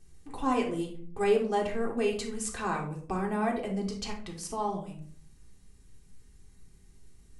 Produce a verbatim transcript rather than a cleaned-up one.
Quietly, Graham led her away to his car with Barnard and the detectives following.